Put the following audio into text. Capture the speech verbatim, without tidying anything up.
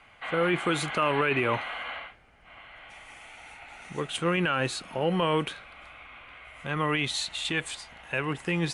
Very versatile radio. Works very nice. All mode. Memories, shift, everything is